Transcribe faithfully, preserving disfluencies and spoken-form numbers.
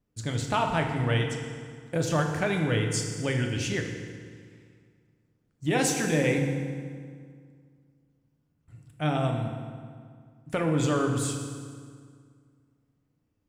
is going to stop hiking rates and start cutting rates later this year. Yesterday, um, Federal Reserve's